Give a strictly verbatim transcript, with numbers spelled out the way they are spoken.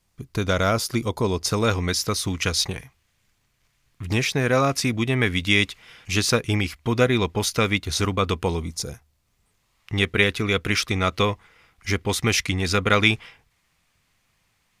teda rástli okolo celého mesta súčasne. V dnešnej relácii budeme vidieť, že sa im ich podarilo postaviť zhruba do polovice. Nepriatelia prišli na to, že posmešky nezabrali